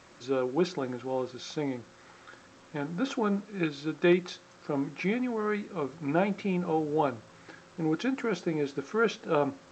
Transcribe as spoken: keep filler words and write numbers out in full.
uh, whistling as well as the singing. And this one is the dates from January of nineteen oh one. And what's interesting is the first um,